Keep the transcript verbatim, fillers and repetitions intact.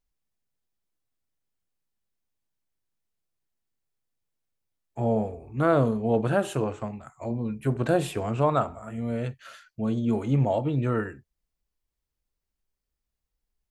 哦，那我不太适合双打，我不就不太喜欢双打吧，因为我有一毛病就是